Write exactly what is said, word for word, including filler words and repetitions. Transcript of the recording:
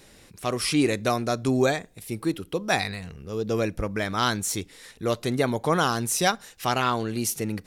far uscire Dawn da due e fin qui tutto bene, dove, dove è il problema? Anzi, lo attendiamo con ansia, farà un listening